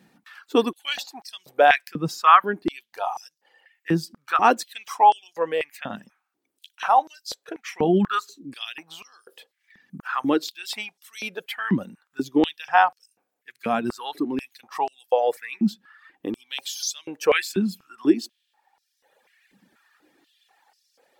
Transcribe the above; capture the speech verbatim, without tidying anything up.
So the question comes back to the sovereignty of God. Is God's control over mankind? How much control does God exert? How much does he predetermine that's going to happen? If God is ultimately in control of all things, and he makes some choices, at least